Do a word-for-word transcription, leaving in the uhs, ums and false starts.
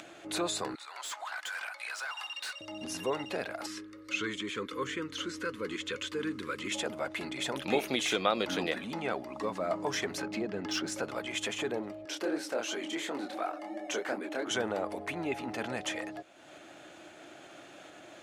Co sądzą słuchacze Radia Zachód? Dzwoń teraz. sześćdziesiąt osiem trzysta dwadzieścia cztery dwadzieścia dwa pięćdziesiąt pięć. Mów mi, czy mamy, czy nie. Linia ulgowa osiemset jeden trzysta dwadzieścia siedem czterysta sześćdziesiąt dwa. Czekamy także na opinie w internecie.